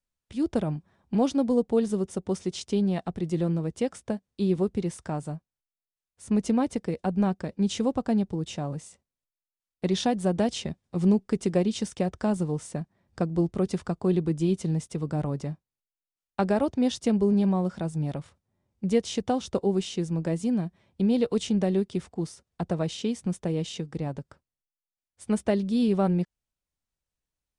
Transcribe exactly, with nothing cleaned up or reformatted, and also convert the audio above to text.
Компьютером можно было пользоваться после чтения определенного текста и его пересказа. С математикой, однако, ничего пока не получалось. Решать задачи внук категорически отказывался, как был против какой-либо деятельности в огороде. Огород меж тем был немалых размеров. Дед считал, что овощи из магазина имели очень далекий вкус от овощей с настоящих грядок. С ностальгией Иван Михайлович